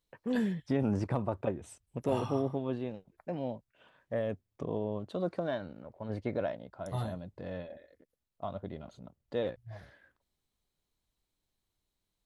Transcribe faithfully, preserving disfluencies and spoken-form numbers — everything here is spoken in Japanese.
自由の時間ばっかりです。ほと、ほぼほあぼ自由。でも、えーっと、ちょうど去年のこの時期ぐらいに会あ、はい。社辞めて、あのフリーランスになって、はい。